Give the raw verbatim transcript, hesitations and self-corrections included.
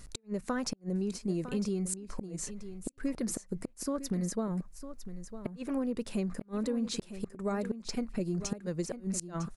During the fighting and the mutiny of Indian sepoys, he proved himself a good swordsman as well. And even when he became commander-in-chief, he could ride with a tent-pegging team of his own staff.